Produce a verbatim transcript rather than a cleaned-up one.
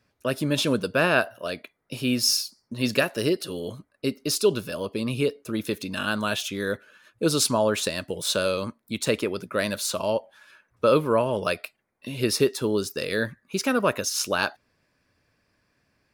like you mentioned with the bat, like he's he's got the hit tool. It, it's still developing. He hit three fifty-nine last year. It was a smaller sample, so you take it with a grain of salt. But overall, like his hit tool is there. He's kind of like a slap.